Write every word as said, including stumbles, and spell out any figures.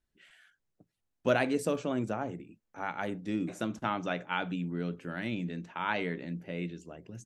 But I get social anxiety. I, I do. Sometimes like I be real drained and tired, and Paige is like, let's